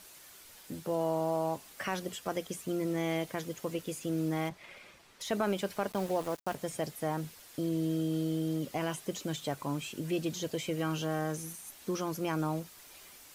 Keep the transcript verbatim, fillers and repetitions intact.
bo każdy przypadek jest inny, każdy człowiek jest inny. Trzeba mieć otwartą głowę, otwarte serce i elastyczność jakąś i wiedzieć, że to się wiąże z dużą zmianą